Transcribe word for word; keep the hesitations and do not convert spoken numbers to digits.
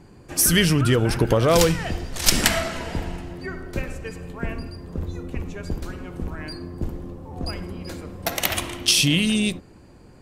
Свяжу девушку, пожалуй. Чи...